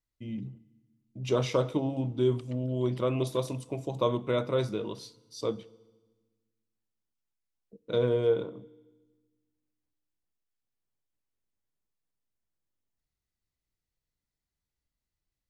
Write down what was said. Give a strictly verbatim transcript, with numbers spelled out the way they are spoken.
de achar que eu devo entrar numa situação desconfortável para ir atrás delas, sabe? É,